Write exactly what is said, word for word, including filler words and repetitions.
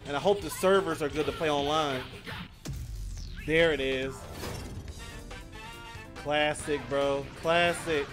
And I hope the servers are good to play online. There it is. Classic, bro. Classic.